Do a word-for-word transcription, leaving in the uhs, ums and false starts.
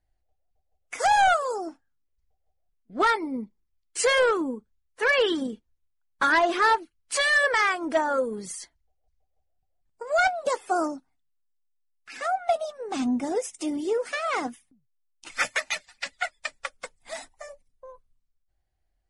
Cool! One, two, three. I have two mangoes. Wonderful! How many mangoes do you have?